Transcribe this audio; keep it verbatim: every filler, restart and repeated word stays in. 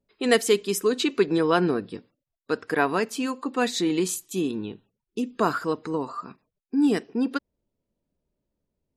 и на всякий случай подняла ноги. Под кроватью копошились тени. И пахло плохо. Нет, не по...